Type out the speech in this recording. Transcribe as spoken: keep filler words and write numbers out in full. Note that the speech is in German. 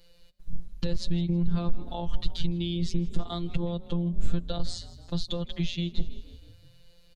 Deswegen haben auch die Chinesen Verantwortung für das, was dort geschieht.